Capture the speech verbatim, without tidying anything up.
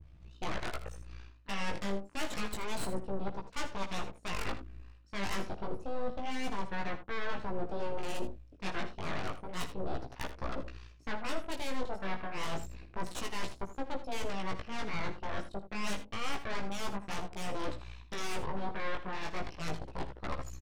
fields. Um, and such alterations can be detected outside. So as you can see here, there's a lot of bars on the D N A that are failures, and that can be detected. So once the damage is authorized, those trigger specific D N A repair molecules to bind at or near the site damage and enable the repair to take place.